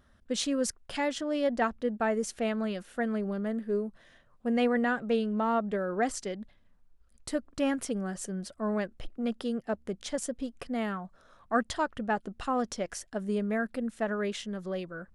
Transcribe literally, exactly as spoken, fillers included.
but she was casually adopted by this family of friendly women who, when they were not being mobbed or arrested, took dancing lessons or went picnicking up the Chesapeake Canal or talked about the politics of the American Federation of Labor.